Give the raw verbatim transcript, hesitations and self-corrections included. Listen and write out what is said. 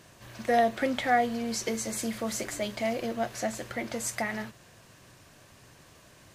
The printer I use is a C four six eight zero. It works as a printer scanner.